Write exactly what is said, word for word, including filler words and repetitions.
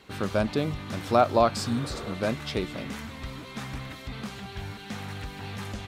for venting, and flat lock seams to prevent chafing.